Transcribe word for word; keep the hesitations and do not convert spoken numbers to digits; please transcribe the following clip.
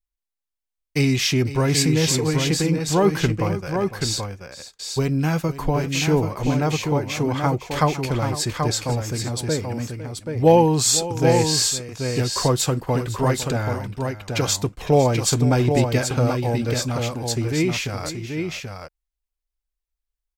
Is she embracing this, or is she being broken by this? We're never quite sure, and we're never quite sure how calculated this whole thing has been. I mean, was this, you know, quote unquote breakdown just a ploy to maybe get her on this national T V show?